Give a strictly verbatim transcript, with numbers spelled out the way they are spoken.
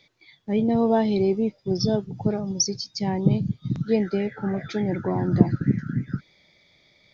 ari naho bahereye bifuza gukora umuziki cyane ugendeye ku muco nyarwanda